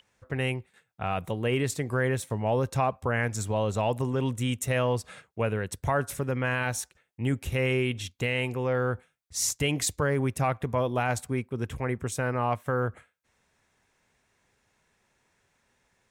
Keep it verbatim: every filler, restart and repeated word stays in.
sharpening. Uh, the latest and greatest from all the top brands, as well as all the little details, whether it's parts for the mask, new cage, dangler, stink spray we talked about last week with a twenty percent offer.